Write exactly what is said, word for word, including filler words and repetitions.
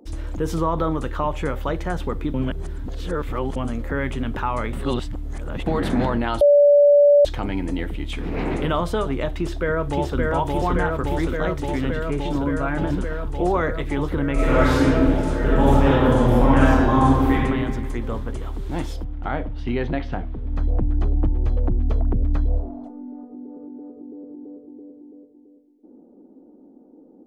This is all done with a culture of flight test where people surf want to encourage and empower you. Sports more now coming in the near future. And also the F T Sparrow both in bulk format for free flights if you're in an educational environment, or if you're looking to make it more simple, they're both available in format along with free plans and free build video. Nice. All right. See you guys next time.